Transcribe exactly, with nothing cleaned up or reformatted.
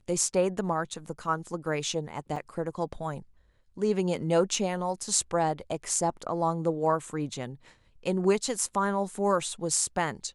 They stayed the march of the conflagration at that critical point, leaving it no channel to spread except along the wharf region, in which its final force was spent.